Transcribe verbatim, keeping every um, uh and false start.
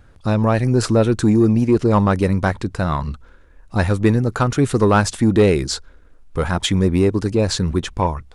I am writing this letter to you immediately on my getting back to town. I have been in the country for the last few days. Perhaps you may be able to guess in which part.